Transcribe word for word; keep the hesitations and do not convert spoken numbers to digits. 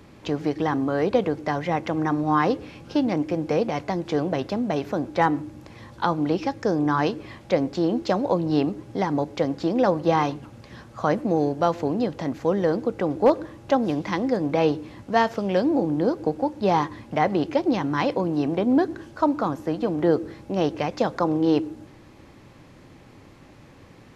Triệu việc làm mới đã được tạo ra trong năm ngoái khi nền kinh tế đã tăng trưởng bảy phẩy bảy phần trăm. Ông Lý Khắc Cường nói, trận chiến chống ô nhiễm là một trận chiến lâu dài. Khói mù bao phủ nhiều thành phố lớn của Trung Quốc trong những tháng gần đây và phần lớn nguồn nước của quốc gia đã bị các nhà máy ô nhiễm đến mức không còn sử dụng được, ngay cả cho công nghiệp.